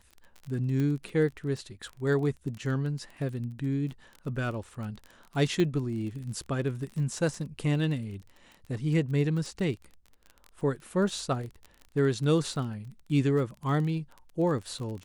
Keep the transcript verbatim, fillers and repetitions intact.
the new characteristics wherewith the Germans have endued a battlefront, I should believe, in spite of the incessant cannonade, that he had made a mistake. For at first sight there is no sign either of army or of soldier.